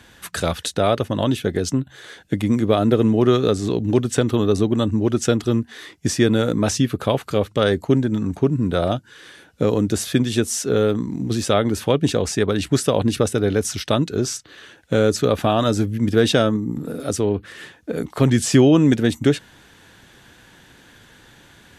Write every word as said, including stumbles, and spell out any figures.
Kraft da, darf man auch nicht vergessen. Gegenüber anderen Mode, also so Modezentren oder sogenannten Modezentren ist hier eine massive Kaufkraft bei Kundinnen und Kunden da. Und das finde ich jetzt, äh, muss ich sagen, das freut mich auch sehr, weil ich wusste auch nicht, was da der letzte Stand ist, äh, zu erfahren, also mit welcher also äh, Kondition, mit welchen Durch